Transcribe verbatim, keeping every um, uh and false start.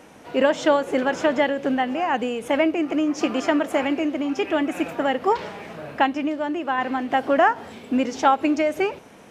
ఈరోజు show silver show జరుగుతుందండి. అది సెవెంటీన్త్ నుంచి డిసెంబర్ సెవెంటీన్త్ నుంచి ట్వంటీ సిక్స్త్ వరకు కంటిన్యూగా ఉంది. ఈ వారం అంతా కూడా మీరు షాపింగ్ చేసి